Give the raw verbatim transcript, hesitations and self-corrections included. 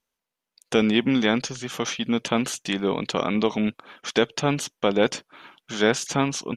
Daneben lernte sie verschiedene Tanzstile, unter anderem Stepptanz, Ballett, Jazztanz und